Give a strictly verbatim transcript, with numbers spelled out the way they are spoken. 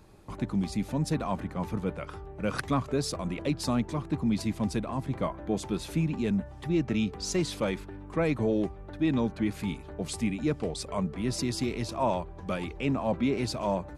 Klagtekommissie van Suid-Afrika verwittig. Rig klagtes aan die Uitsaai Klagtekommissie van Suid-Afrika, posbus vier een twee drie ses vyf, Craig Hall twee nul twee vier of stuur 'n e-pos aan b c c s a by n a b s a